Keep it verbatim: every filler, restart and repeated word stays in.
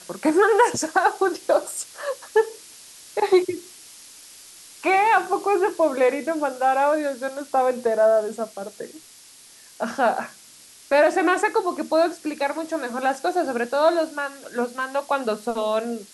¿Por qué mandas audios? ¿Qué? ¿A poco es de pueblerino mandar audios? Yo no estaba enterada de esa parte. Ajá. Pero se me hace como que puedo explicar mucho mejor las cosas, sobre todo los, man- los mando cuando son